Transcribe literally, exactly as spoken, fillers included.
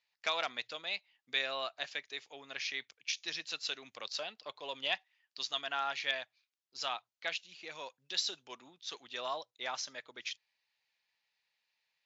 Kaora Mitomi byl effective ownership čtyřicet sedm procent okolo mě, to znamená, že za každých jeho deset bodů, co udělal, já jsem jakoby čtyři.